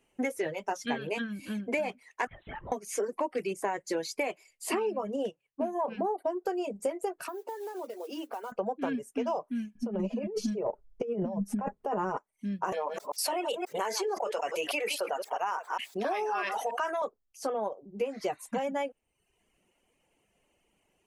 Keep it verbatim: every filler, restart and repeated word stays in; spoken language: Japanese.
ですよね、確かにね。うんうんうんうん、で、私はもうすごくリサーチをして、最後に、もう、うんうん、もう本当に全然簡単なのでもいいかなと思ったんですけど、うんうんうん、そのヘルシオっていうのを使ったら、うんうん、あの、それに馴染むことができる人だったら、もう他のそのレンジは使えない